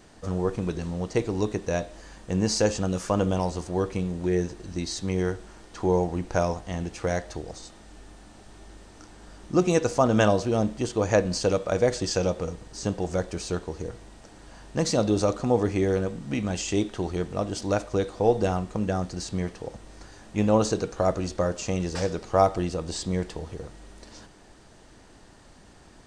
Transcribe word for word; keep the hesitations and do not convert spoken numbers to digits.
and working with them. And we'll take a look at that in this session on the fundamentals of working with the smear, twirl, repel, and attract tools. Looking at the fundamentals, we want to just go ahead and set up, I've actually set up a simple vector circle here. Next thing I'll do is I'll come over here, and it will be my shape tool here, but I'll just left click, hold down, come down to the smear tool. You notice that the properties bar changes. I have the properties of the smear tool here.